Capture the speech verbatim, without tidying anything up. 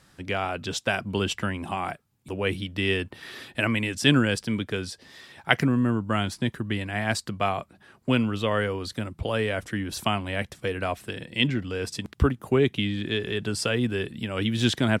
the guy just that blistering hot the way he did. And I mean, it's interesting because I can remember Brian Snitker being asked about when Rosario was going to play after he was finally activated off the injured list. And pretty quick, he it, to say that, you know, he was just going to have